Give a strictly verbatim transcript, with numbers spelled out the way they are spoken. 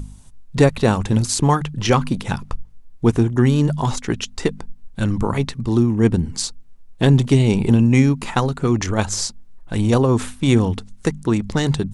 decked out in a smart jockey cap with a green ostrich tip and bright blue ribbons, and gay in a new calico dress, a yellow field thickly planted